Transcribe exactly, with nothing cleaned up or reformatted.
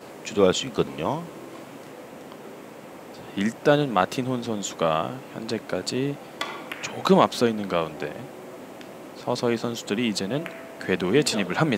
주도할 수 있거든요. 일단은 마틴 혼 선수가 현재까지 조금 앞서 있는 가운데 서서히 선수들이 이제는 궤도에 진입을 합니다.